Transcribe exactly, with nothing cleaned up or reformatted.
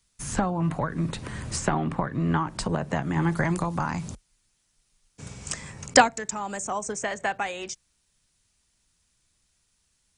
So important, so important not to let that mammogram go by. Doctor Thomas also says that by age